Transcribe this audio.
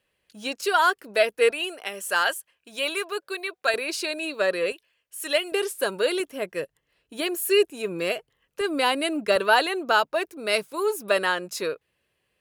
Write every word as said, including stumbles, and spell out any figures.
یہ چھ اکھ بہترین احساس ییٚلہ بہٕ کنہ پریشانی ورٲے سلنڈر سنبھٲلتھ ہیکہٕ، ییٚمہ سۭتۍ یہ مےٚ تہٕ میانین گر والین باپت محفوظ بنان چھ۔